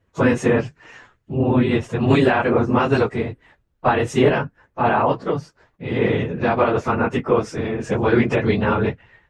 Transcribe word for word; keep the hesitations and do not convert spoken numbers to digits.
pueden ser muy, este, muy largos, más de lo que pareciera para otros. Eh, ya para los fanáticos eh, se vuelve interminable.